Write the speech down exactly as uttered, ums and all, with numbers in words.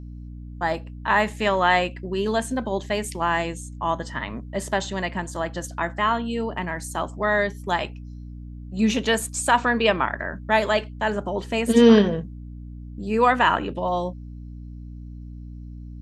Like, I feel like we listen to bold-faced lies all the time, especially when it comes to like just our value and our self-worth. Like, you should just suffer and be a martyr, right? Like, that is a bold-faced mm. lie. You are valuable.